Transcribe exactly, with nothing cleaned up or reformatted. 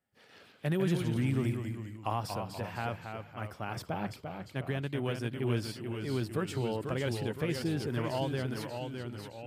And it was and just it was really, really, really awesome, awesome to have, have my class back. back. Now, granted, it was it was it was virtual, but I got to see their faces, and they were all there, and they were all there, and they were all.